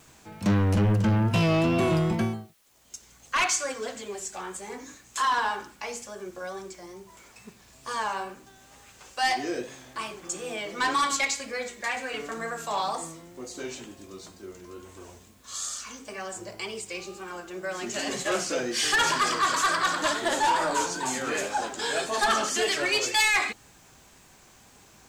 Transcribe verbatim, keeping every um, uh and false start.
I actually lived in Wisconsin. Um, I used to live in Burlington. Um, but you did? I did. My mom, she actually graduated from River Falls. What station did you listen to when you lived in Burlington? I don't think I listened to any stations when I lived in Burlington. Did it reach there?